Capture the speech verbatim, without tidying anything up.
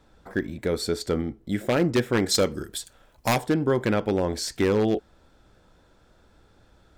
ecosystem, you find differing subgroups, often broken up along skill